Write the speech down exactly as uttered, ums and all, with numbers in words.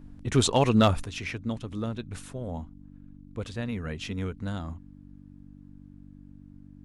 It was odd enough that she should not have learned it before, but at any rate she knew it now.